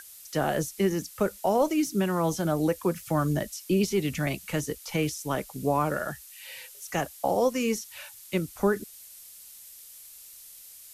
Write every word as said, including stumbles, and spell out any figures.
does is it's put all these minerals in a liquid form that's easy to drink because it tastes like water. It's got all these important